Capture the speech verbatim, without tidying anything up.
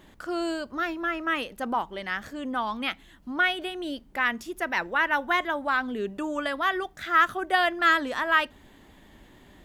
คือไม่ไม่ไม่จะบอกเลยนะคือน้องเนี่ยไม่ได้มีการที่จะแบบว่าระแวดระวังหรือดูเลยว่าลูกค้าเขาเดินมาหรืออะไร